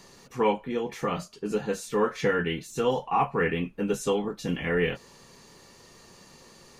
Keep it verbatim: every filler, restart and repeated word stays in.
Parochial Trust is a historic charity still operating in the Silverton area.